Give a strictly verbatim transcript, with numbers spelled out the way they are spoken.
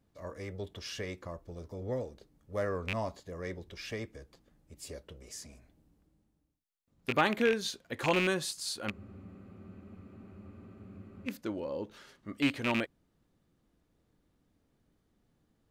are able to shake our political world. Whether or not they're able to shape it, it's yet to be seen. The bankers, economists, and the world from economic